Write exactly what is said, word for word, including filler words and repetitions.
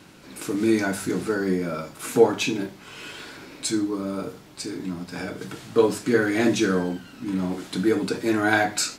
For me, I feel very uh, fortunate to, uh, to, you know, to have both Gary and Gerald, you know, to be able to interact